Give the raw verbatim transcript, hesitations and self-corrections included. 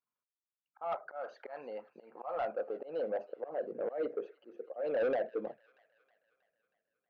H K-skänni ning vallandatud inimeste vaheline vaidlus kisub aina ületuma.